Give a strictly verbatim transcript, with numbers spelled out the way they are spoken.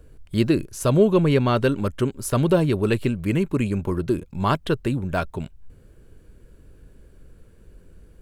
இது சமூகமயமாதல் மற்றும் சமுதாய உலகில் வினைபுரியும் பொழுது மாற்றத்தை உண்டாக்கும்.